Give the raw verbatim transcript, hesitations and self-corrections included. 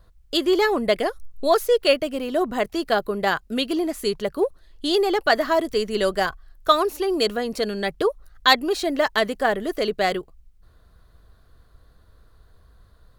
ఇదిలా ఉండగా, ఓసీ కేటగిరీలో భర్తీ కాకుండా మిగిలిన సీట్లకు ఈ నెల పదహారు తేదీలోగా కౌన్సెలింగ్ నిర్వహించనున్నట్టు అడ్మిషన్ల అధికారులు తెలిపారు.